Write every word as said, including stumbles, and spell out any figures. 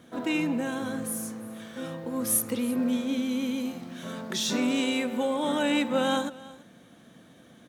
Ты нас устреми к живой воде.